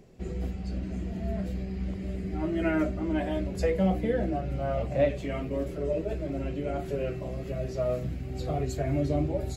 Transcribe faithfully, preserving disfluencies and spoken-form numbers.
I'm gonna I'm gonna handle takeoff here, and then uh, okay. I'll get you on board for a little bit, and then I do have to apologize. Uh, Scotty's family's on board.